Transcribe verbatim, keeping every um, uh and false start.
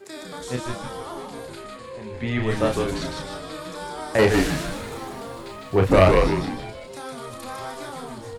and be with us. Hey, with us.